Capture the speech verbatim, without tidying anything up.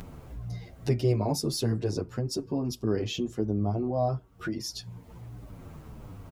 The game also served as a principal inspiration for the manhwa priest.